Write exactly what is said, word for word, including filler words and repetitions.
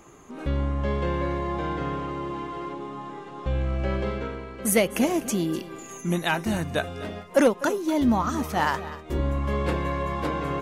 زكاتي من إعداد رقية المعافى.